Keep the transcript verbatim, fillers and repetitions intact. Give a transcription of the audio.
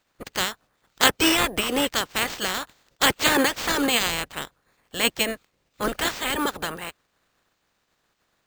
کا عطیہ دینے کا فیصلہ اچانک سامنے آیا تھا، لیکن ان کا خیر مقدم ہے۔